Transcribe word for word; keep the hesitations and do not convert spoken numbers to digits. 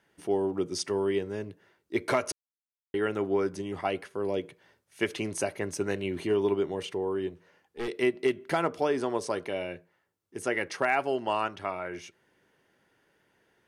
forward with the story, and then it cuts. You're in the woods and you hike for like fifteen seconds, and then you hear a little bit more story, and it it, it kind of plays almost like a it's like a travel montage.